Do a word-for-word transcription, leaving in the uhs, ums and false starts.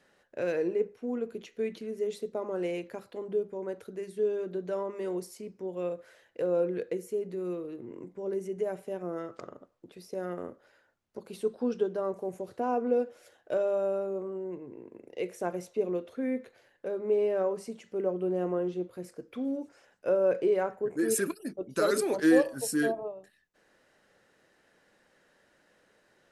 Euh, les poules que tu peux utiliser, je sais pas moi, les cartons d'œufs pour mettre des œufs dedans, mais aussi pour euh, euh, le- essayer de, pour les aider à faire un, un- tu sais, un, pour qu'ils se couchent dedans confortable euh, et que ça respire le truc. Euh, mais euh, aussi, tu peux leur donner à manger presque tout. Euh, et à Mais côté, c'est vrai, tu t'as as du raison. Et confort pour c'est faire. euh,